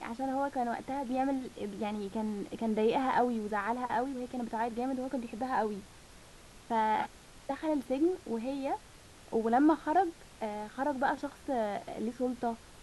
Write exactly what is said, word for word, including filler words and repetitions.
عشان هو كان وقتها بيعمل يعني كان كان ضايقها قوي وزعلها قوي، وهي كانت بتعيط جامد وهو كان بيحبها قوي. فدخل السجن وهي، ولما خرج آه، خرج بقى شخص آه، ليه سلطة